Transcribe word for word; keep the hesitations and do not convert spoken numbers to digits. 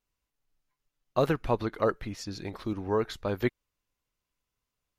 Other public art pieces include works by Victor